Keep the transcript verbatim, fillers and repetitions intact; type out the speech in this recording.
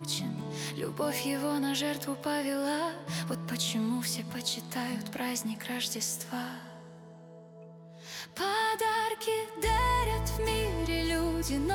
Любовь его на жертву повела. Вот почему все почитают праздник Рождества. Подарки дарят в мире люди.